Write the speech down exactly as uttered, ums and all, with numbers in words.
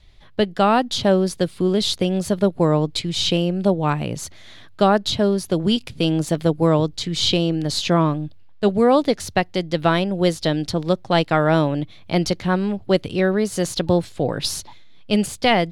But God chose the foolish things of the world to shame the wise. God chose the weak things of the world to shame the strong. The world expected divine wisdom to look like our own and to come with irresistible force. Instead,